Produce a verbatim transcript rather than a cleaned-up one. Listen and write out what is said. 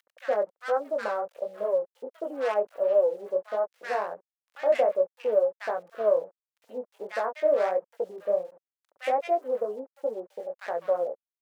shed from the mouth and nose equally wiped away with a soft rag, or better still, shampoo, which is afterwards to be burned, treated with a weak solution of carbolic.